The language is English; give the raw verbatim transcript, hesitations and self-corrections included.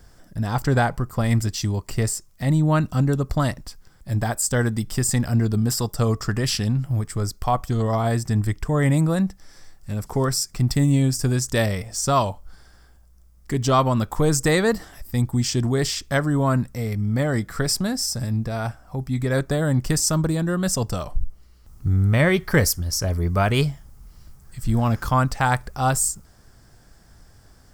and after that proclaims that she will kiss anyone under the plant. And that started the kissing under the mistletoe tradition, which was popularized in Victorian England and of course continues to this day. So, good job on the quiz, David. I think we should wish everyone a Merry Christmas and uh, hope you get out there and kiss somebody under a mistletoe. Merry Christmas, everybody. If you want to contact us,